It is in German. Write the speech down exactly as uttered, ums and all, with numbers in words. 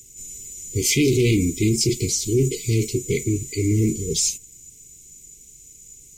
Bei viel Regen dehnt sich das Zurückhaltebecken enorm aus.